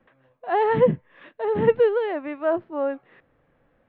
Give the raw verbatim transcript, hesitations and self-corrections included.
I like I like to look at people phone